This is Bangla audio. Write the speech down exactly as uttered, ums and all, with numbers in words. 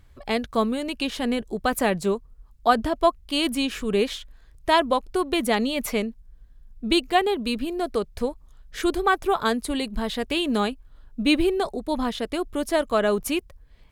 অ্যান্ড কমিউনিকেশনের উপাচার্য অধ্যাপক কে জি সুরেশ তাঁর বক্তব্যে জানিয়েছেন, বিজ্ঞানের বিভিন্ন তথ্য শুধুমাত্র আঞ্চলিক ভাষাতেই নয়, বিভিন্ন উপভাষাতেও প্রচার করা উচিত